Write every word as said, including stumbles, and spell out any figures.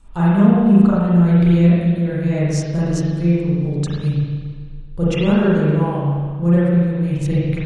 I know you've got an idea in your heads that isn't favourable to me, but you're utterly wrong, whatever you may think.